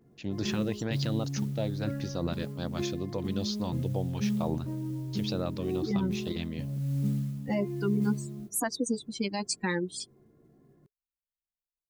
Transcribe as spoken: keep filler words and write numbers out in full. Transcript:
Şimdi dışarıdaki mekanlar çok daha güzel pizzalar yapmaya başladı. Domino's ne oldu? Bomboş kaldı. Kimse daha Domino's'tan yani bir şey yemiyor. Evet, Domino's saçma saçma şeyler çıkarmış.